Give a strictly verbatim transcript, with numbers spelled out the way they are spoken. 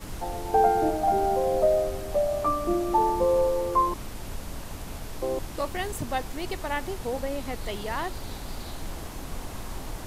तो फ्रेंड्स बर्थवे के पराठे हो गए हैं तैयार।